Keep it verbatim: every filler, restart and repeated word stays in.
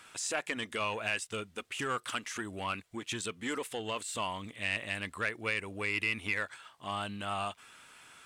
a second ago as the, the pure country one, which is a beautiful love song and, and a great way to wade in here on uh,